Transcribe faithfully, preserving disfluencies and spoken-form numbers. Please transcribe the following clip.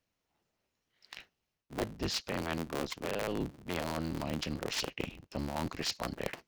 "But this payment goes well beyond my generosity," the monk responded.